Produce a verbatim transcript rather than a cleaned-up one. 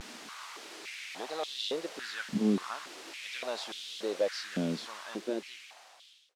Métallurgien de plusieurs programmes internationaux des vaccinations.